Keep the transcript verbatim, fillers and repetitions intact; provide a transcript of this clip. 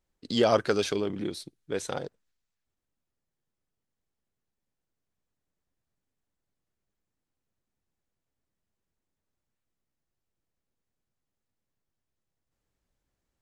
iyi arkadaş olabiliyorsun vesaire.